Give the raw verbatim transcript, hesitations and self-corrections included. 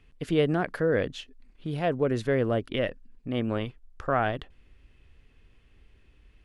If he had not courage, he had what is very like it, namely, pride.